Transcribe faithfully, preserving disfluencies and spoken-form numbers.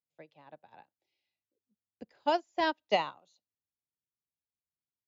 freak out about it. Because self-doubt